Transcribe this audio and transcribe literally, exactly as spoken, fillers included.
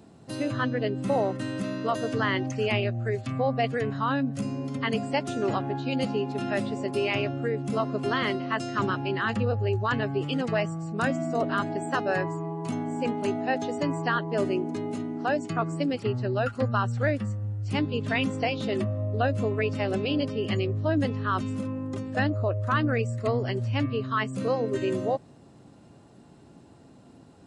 two hundred four. Block of land, D A-approved four-bedroom home. An exceptional opportunity to purchase a D A-approved block of land has come up in arguably one of the Inner West's most sought-after suburbs. Simply purchase and start building. Close proximity to local bus routes, Tempe train station, local retail amenity and employment hubs, Ferncourt Primary School and Tempe High School within walk